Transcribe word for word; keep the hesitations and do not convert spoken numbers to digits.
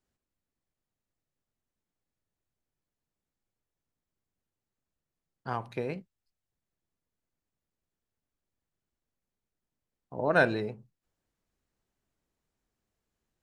Ah, ok. Órale.